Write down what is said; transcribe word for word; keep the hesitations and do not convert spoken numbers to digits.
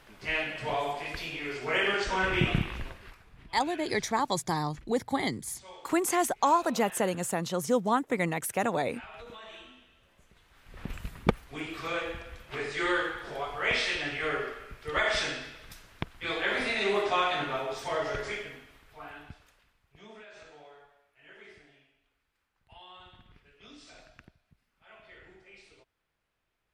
ten, twelve, fifteen years, whatever it's going to be. Elevate your travel style with Quince. Quince has all the jet-setting essentials you'll want for your next getaway. We could, with your cooperation and your direction, build everything that we're talking about as far as our treatment plant, new reservoir, and everything on the new site. I don't care who pays for